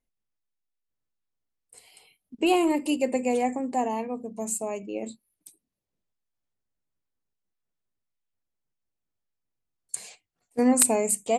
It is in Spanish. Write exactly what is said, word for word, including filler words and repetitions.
Bien, aquí que te quería contar algo que pasó ayer. Tú no sabes que